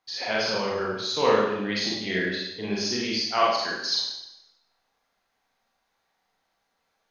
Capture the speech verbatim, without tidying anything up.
has, however, soared in recent years in the city's outskirts.